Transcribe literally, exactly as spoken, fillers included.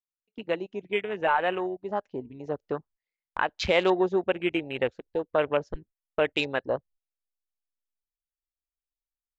कि गली क्रिकेट में ज्यादा लोगों के साथ खेल भी नहीं सकते हो। आप छह लोगों से ऊपर की टीम नहीं रख सकते हो, पर पर्सन, पर टीम मतलब।